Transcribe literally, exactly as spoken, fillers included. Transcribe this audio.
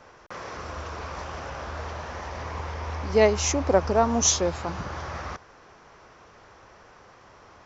я ищу программу шефа